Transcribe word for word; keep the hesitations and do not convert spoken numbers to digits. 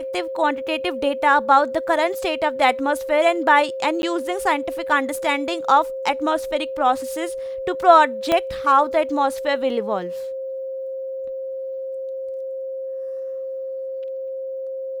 quantitative data about the current state of the atmosphere and by and using scientific understanding of atmospheric processes to project how the atmosphere will evolve.